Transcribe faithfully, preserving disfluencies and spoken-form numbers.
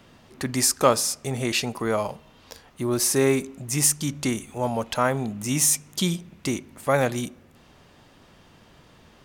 to discuss in Haitian Creole. You will say discuter one more time, discuter. Finally,